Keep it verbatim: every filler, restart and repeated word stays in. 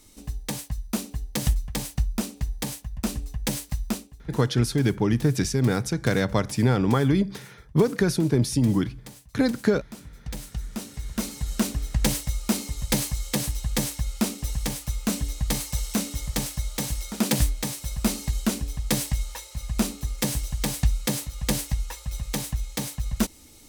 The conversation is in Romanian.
Cu acel soi de politețe semeață care aparținea numai lui, văd că suntem singuri. Cred că...